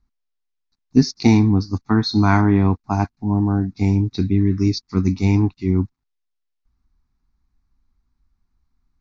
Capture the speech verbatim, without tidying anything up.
This game was the first Mario platformer game to be released for the GameCube.